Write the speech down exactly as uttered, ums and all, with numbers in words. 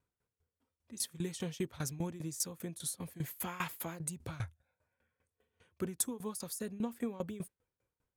This relationship has molded itself into something far, far deeper. But the two of us have said nothing while being